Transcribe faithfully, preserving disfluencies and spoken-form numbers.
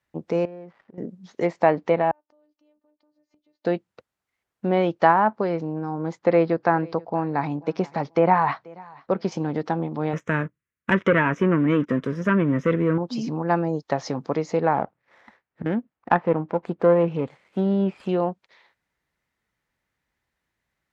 mente es- está alterada todo el tiempo, entonces si yo estoy meditada, pues no me estrello tanto con la gente que está alterada, porque si no yo también voy a estar alterada si no medito. Entonces a mí me ha servido muchísimo la meditación por ese lado. ¿M? Hacer un poquito de ejercicio,